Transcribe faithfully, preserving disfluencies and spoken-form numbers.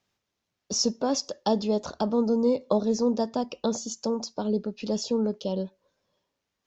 Ce poste a dû être abandonné en raison d'attaques insistantes par les populations locales.